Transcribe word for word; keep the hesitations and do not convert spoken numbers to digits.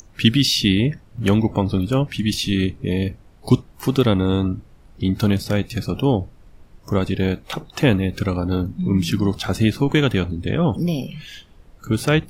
비비씨, 영국 방송이죠. 비비씨의 굿푸드라는 인터넷 사이트에서도 브라질의 탑 텐에 들어가는 음. 음식으로 자세히 소개가 되었는데요. 네. 그 사이트